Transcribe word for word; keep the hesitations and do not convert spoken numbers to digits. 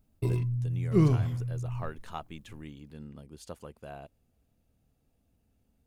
the, the New York Ugh. Times as a hard copy to read and like the stuff like that.